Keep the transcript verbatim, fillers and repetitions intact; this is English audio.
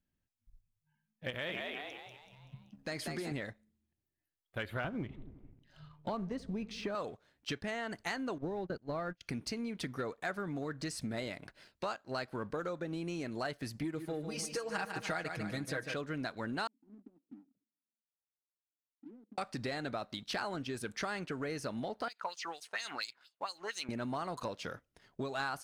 Hey, hey. hey. Thanks for Thanks being for... here. Thanks for having me. On this week's show, Japan and the world at large continue to grow ever more dismaying. But like Roberto Benigni in Life is Beautiful, Beautiful we, we still have, have to try to convince our children that we're not. Talk to Dan about the challenges of trying to raise a multicultural family while living in a monoculture. We'll ask,